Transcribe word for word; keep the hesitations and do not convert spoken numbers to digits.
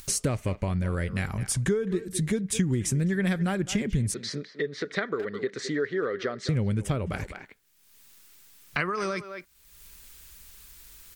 stuff up on there right now. It's good. It's a good two weeks, and then you're going to have Night of Champions in September when you get to see your hero, John Cena, win the title back. I really like